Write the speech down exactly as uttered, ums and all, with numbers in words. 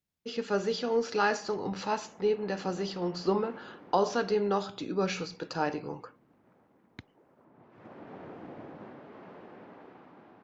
Die betriebliche Versicherungsleistung umfasst neben der Versicherungssumme außerdem noch die Überschussbeteiligung.